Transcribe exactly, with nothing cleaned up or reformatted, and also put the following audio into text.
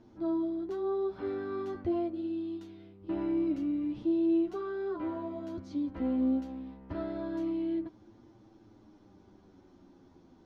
野の果てに夕日は落ちて